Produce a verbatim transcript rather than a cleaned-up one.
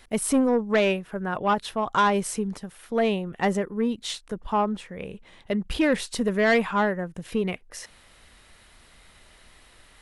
A single ray from that watchful eye seemed to flame as it reached the palm tree and pierced to the very heart of the phoenix.